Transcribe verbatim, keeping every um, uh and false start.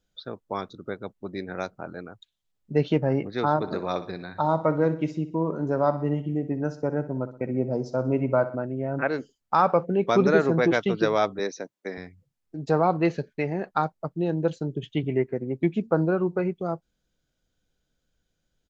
सब पांच रुपए का पुदीन हरा खा लेना। देखिए भाई, मुझे उसको आप जवाब देना है। आप अगर किसी को जवाब देने के लिए बिजनेस कर रहे हैं तो मत करिए भाई साहब, मेरी बात मानिए आप। अरे आप अपने खुद पंद्रह की रुपए का संतुष्टि तो के जवाब दे सकते हैं। जवाब दे सकते हैं, आप अपने अंदर संतुष्टि के लिए करिए, क्योंकि पंद्रह रुपए ही तो आप